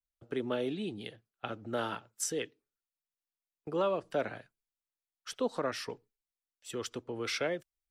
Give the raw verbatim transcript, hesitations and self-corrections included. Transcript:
прямая линия, одна цель. Глава вторая. Что хорошо? Все, что повышает